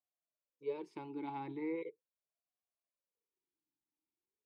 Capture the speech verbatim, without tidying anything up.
यार संग्रहालय